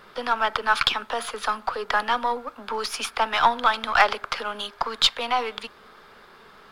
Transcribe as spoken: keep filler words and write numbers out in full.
د نامردن av campus زانکوی دانم و بو سیستم آنلاین و الکترونیک کوچ بینوید